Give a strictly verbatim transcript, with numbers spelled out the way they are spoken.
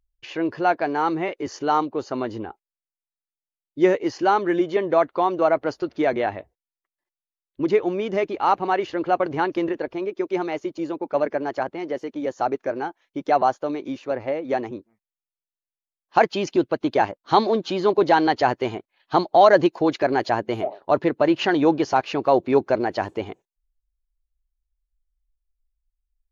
श्रृंखला का नाम है इस्लाम को समझना। यह इस्लाम रिलीजन डॉट कॉम द्वारा प्रस्तुत किया गया है। मुझे उम्मीद है कि आप हमारी श्रृंखला पर ध्यान केंद्रित रखेंगे, क्योंकि हम ऐसी चीजों को कवर करना चाहते हैं जैसे कि यह साबित करना कि क्या वास्तव में ईश्वर है या नहीं। हर चीज की उत्पत्ति क्या है, हम उन चीजों को जानना चाहते हैं। हम और अधिक खोज करना चाहते हैं और फिर परीक्षण योग्य साक्ष्यों का उपयोग करना चाहते हैं।